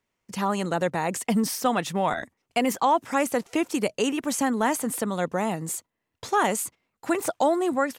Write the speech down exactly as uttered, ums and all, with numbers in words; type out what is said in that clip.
Italian leather bags, and so much more. And is all priced at fifty to eighty percent less than similar brands. Plus, Quince only works